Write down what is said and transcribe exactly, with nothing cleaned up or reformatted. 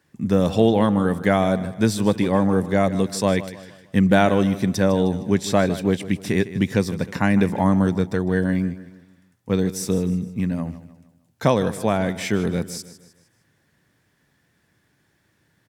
the whole armor of God. This is what the armor of God looks like. In battle, you can tell which side is which because of the kind of armor that they're wearing. Whether it's, um, you know, color a flag, sure, that's...